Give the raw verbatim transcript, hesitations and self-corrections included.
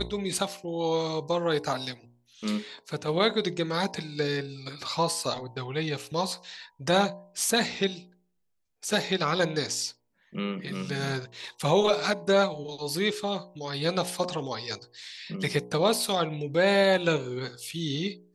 بدهم يسافروا بره يتعلموا. مم. فتواجد الجامعات ال- ال- الخاصة أو الدولية في مصر ده سهل سهل على الناس. مم. مم. ال- فهو أدى وظيفة معينة في فترة معينة، مم. لكن التوسع المبالغ فيه